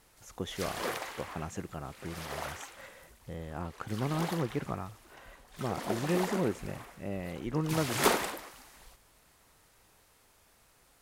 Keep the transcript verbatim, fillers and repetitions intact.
少しはちょっと話せるかなというのがあります。えー、あ、車の話もいけるかな。まあ、いずれにしてもですね、えー、いろんなですね、